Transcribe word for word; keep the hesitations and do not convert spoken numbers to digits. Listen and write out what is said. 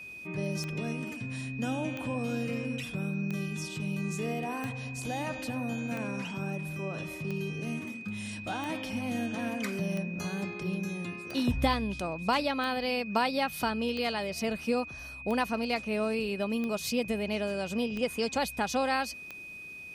Best way, no quarter from these chains that I slapped on my heart for a feeling. Why can't I let my demons... Y tanto, vaya madre, vaya familia la de Sergio, una familia que hoy, domingo siete de enero de dos mil dieciocho, a estas horas...